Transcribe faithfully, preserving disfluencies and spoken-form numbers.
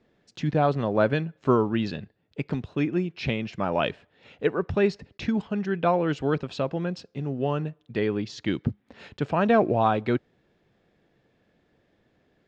two thousand eleven for a reason. It completely changed my life. It replaced two hundred dollars worth of supplements in one daily scoop. To find out why, go